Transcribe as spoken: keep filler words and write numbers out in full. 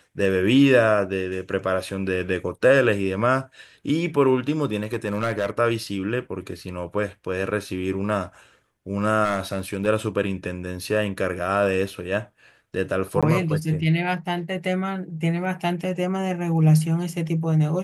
de bebidas, de, de preparación de, de cócteles y demás. Y por último, tienes que tener una carta visible porque si no, pues puedes recibir una, una sanción de la superintendencia encargada de eso, ¿ya? De tal Oye, forma, pues entonces que... tiene bastante tema, tiene bastante tema de regulación ese tipo de negocio.